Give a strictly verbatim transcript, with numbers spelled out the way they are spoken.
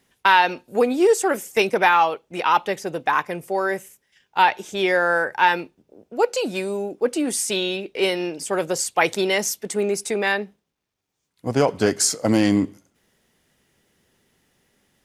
Um, when you sort of think about the optics of the back and forth uh, here, um, what do you what do you see in sort of the spikiness between these two men? Well, the optics, I mean,